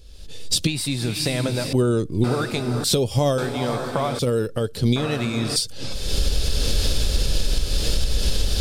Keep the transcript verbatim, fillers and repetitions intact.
species of salmon that we're working so hard, you know, across our, our communities